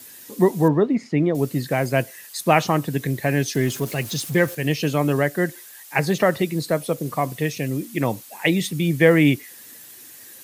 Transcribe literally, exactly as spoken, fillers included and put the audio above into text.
we're, we're really seeing it with these guys that splash onto the Contender Series with like just bare finishes on the record. As they start taking steps up in competition, you know, I used to be very